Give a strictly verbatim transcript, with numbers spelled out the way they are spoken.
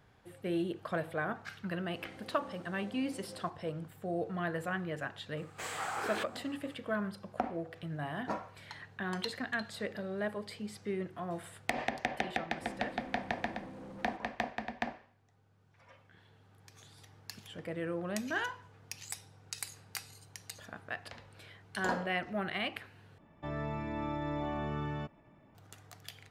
The cauliflower, I'm going to make the topping, and I use this topping for my lasagnas actually. So I've got two hundred fifty grams of quark in there, and I'm just going to add to it a level teaspoon of Dijon mustard. Make sure I get it all in there. Perfect. And then one egg.